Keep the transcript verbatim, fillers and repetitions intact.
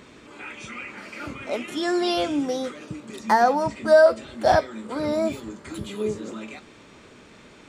If you leave me, I will break up with you.